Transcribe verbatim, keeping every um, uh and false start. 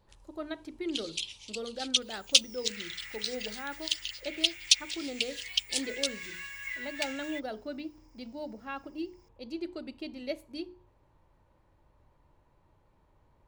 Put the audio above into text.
koko natti pindol ngol ganduɗa koɓi ɗowdi ko goobo haako ete hakkunde nde e nde oldi leggal nangugal koɓi ɗi goobo haako ɗi e ɗiɗi koɓi kedi lesɗi